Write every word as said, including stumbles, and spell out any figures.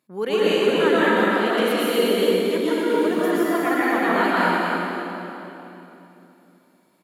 ஒரே